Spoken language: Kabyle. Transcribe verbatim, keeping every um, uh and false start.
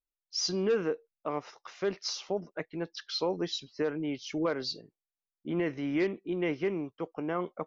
Senned ɣef tqeffalt ṣṣfeḍ akken ad tekkseḍ isebtaren yettwarzan, inadiyen, inagan n tuqqna akked